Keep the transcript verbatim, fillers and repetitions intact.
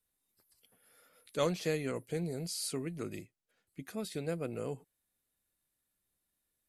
Don't share your opinions so readily, because you never know